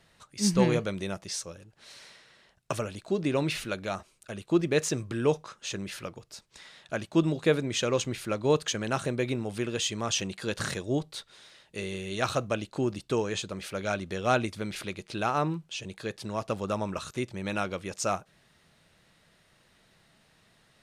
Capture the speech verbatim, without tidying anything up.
היסטוריה mm-hmm. במדינת ישראל. אבל הליכוד היא לא מפלגה. הליכוד היא בעצם בלוק של מפלגות. הליכוד מורכבת משלוש מפלגות, כשמנחם בגין מוביל רשימה שנקראת חירות, יחד בליכוד איתו יש את המפלגה הליברלית ומפלגת לעם, שנקראת תנועת עבודה ממלכתית, ממנה אגב יצא